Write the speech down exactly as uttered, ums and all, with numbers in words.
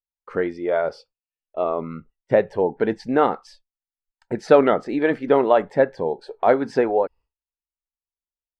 crazy ass um, TED Talk, but it's nuts. It's so nuts. Even if you don't like TED Talks, I would say watch